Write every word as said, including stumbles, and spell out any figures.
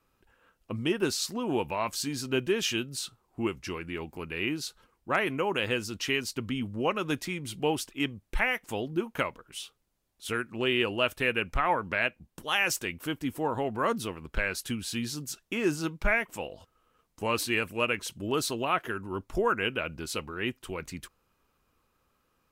Amid a slew of offseason additions who have joined the Oakland A's, Ryan Noda has a chance to be one of the team's most impactful newcomers. Certainly a left-handed power bat blasting fifty-four home runs over the past two seasons is impactful. Plus, The Athletic's Melissa Lockard reported on December eighth, twenty twenty.